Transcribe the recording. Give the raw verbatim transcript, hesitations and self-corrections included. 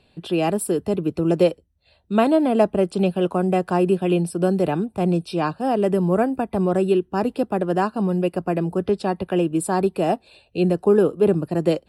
ஒன்றிய அரசு தெரிவித்துள்ளது. மனநல பிரச்சினைகள் கொண்ட கைதிகளின் சுதந்திரம் தன்னிச்சையாக அல்லது முரண்பட்ட முறையில் பறிக்கப்படுவதாக முன்வைக்கப்படும் குற்றச்சாட்டுகளை விசாரிக்க இந்த குழு விரும்புகிறது.